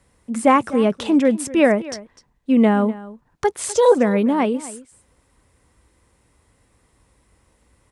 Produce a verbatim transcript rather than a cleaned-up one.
Exactly a kindred spirit, you know, but still very nice.